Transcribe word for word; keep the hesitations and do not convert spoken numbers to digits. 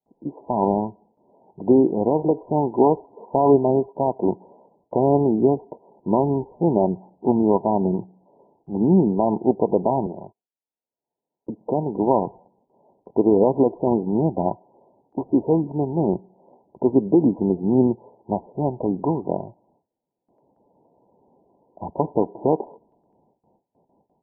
Ispawa, gdy rozległ głos chwały majestatu, ten jest moim Synem umiłowanym, w nim mam upodobanie. I ten głos, który rozległ się z nieba, usłyszeliśmy my, którzy byliśmy z nim na świętej górze. Apostoł Piotr